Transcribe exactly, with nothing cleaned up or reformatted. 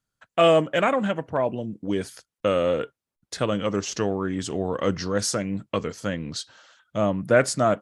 Um, and I don't have a problem with uh telling other stories or addressing other things. Um, that's not